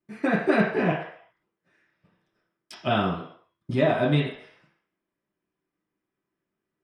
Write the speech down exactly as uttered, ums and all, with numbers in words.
um, yeah, I mean,